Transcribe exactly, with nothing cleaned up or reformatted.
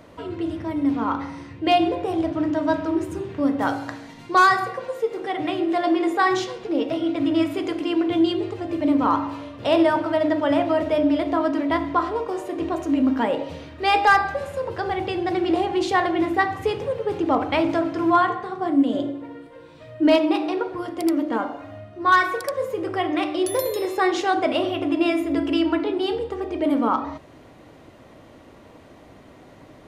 පිළිගන්නවා. මෙන්න දෙල්ලපුණ තවත් උණුසුම් පුවතක්. මාසිකව සිදු කරන ඉන්ධන මිල සංශෝධනයට හෙට දිනේ සිදු කිරීමට නියමිතව තිබෙනවා. ඒ ලෝක වෙළඳ පොලේ වර්තෙල් මිල තවදුරටත් පහළ ගොස් ඇති පසුබිමකයි. මේ තත්ත්වය සමග රට ඉන්ධන මිලෙහි විශාල වෙනසක් සිදු වනු ඇති බවට තොරතුරු වාර්තා වන්නේ. මෙන්න එම පුවත නැවතත්. මාසිකව සිදු කරන ඉන්ධන මිල සංශෝධනය හෙට දිනේ සිදු කිරීමට නියමිතව තිබෙනවා.